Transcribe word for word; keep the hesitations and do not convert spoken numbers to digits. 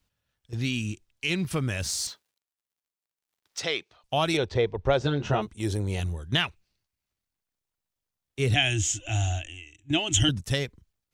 the infamous tape, audio tape of President Trump using the N-word. Now, it has, uh, no one's heard the tape.